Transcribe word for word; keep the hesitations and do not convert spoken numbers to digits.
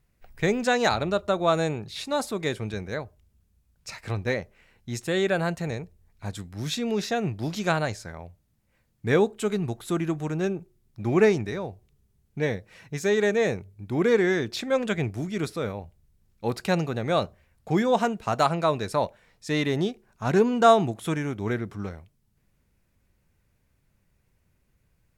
굉장히 아름답다고 하는 신화 속의 존재인데요. 자, 그런데 이 세이란한테는 아주 무시무시한 무기가 하나 있어요. 매혹적인 목소리로 부르는 노래인데요. 네, 이 세이렌은 노래를 치명적인 무기로 써요. 어떻게 하는 거냐면 고요한 바다 한가운데서 세이렌이 아름다운 목소리로 노래를 불러요.